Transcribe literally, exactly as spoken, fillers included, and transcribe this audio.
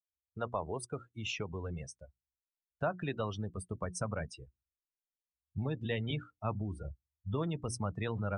На повозках еще было место. Так ли должны поступать собратья? Мы для них обуза. Дони посмотрел на